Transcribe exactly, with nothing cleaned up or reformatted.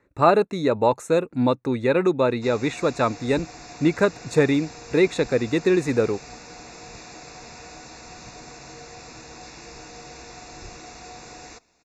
ಭಾರತೀಯ ಬಾಕ್ಸರ್ ಮತ್ತು ಎರಡು ಬಾರಿಯ ವಿಶ್ವ ಚಾಂಪಿಯನ್ ನಿಖತ್ ಝರೀನ್ ಪ್ರೇಕ್ಷಕರಿಗೆ ತಿಳಿಸಿದರು.